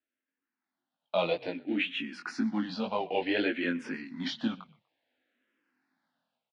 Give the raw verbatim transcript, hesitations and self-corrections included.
Ale ten uścisk symbolizował o wiele więcej niż tylko...